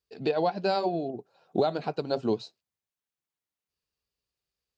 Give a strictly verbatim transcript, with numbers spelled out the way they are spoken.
بيع واحدة و واعمل حتى منها فلوس.